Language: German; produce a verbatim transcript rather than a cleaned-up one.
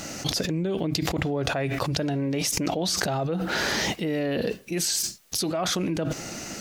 noch zu Ende und die Photovoltaik kommt dann in der nächsten Ausgabe, äh, ist sogar schon in der